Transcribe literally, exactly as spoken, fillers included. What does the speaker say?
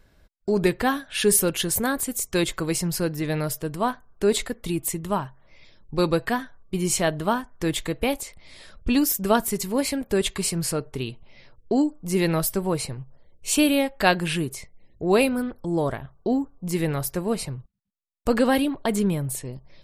УДК шестьсот шестнадцать точка восемьсот девяносто два точка тридцать два, ББК пятьдесят два точка пять плюс двадцать восемь точка семьсот три, У девяносто восемь. Серия «Как жить». Уэйман Лора. У девяносто восемь. Поговорим о деменции.